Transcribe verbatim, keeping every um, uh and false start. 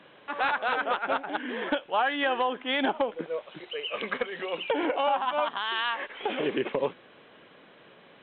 Why are you a volcano? No, I'm gonna go. Oh, fuck.